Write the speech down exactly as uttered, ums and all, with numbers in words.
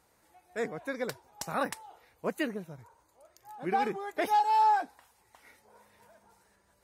ഏയ് ഒച്ചെടുക്കല്ലേ സാറേ, ഒച്ചെടുക്കല്ലേ സാറേ, വിട് വിട്.